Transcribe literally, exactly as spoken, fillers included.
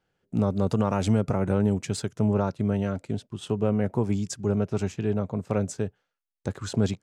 Na, na to narážíme pravidelně, určitě se k tomu vrátíme nějakým způsobem jako víc, budeme to řešit i na konferenci. Tak už jsme říkali,